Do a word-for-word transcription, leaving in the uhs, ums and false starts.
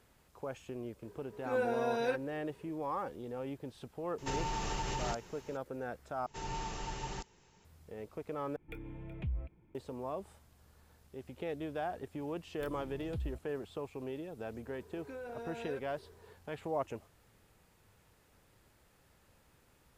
question, you can put it down below. And then if you want, you know, you can support me by clicking up in that top and clicking on that. Give me some love. If you can't do that, if you would share my video to your favorite social media, that'd be great too. I appreciate it, guys. Thanks for watching.